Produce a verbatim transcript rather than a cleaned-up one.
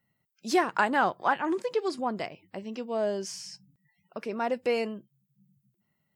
Yeah, I know. I don't think it was one day. I think it was... Okay, it might have been...